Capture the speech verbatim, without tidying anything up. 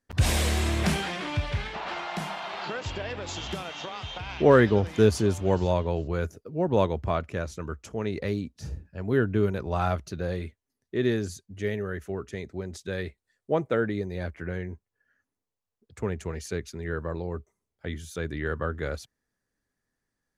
Chris Davis is going to drop back. War Eagle, this is Warblogle with Warblogle podcast number twenty-eight, and we are doing it live today. It is January fourteenth, Wednesday, one thirty in the afternoon, twenty twenty-six in the year of our Lord. I used to say the year of our Gus.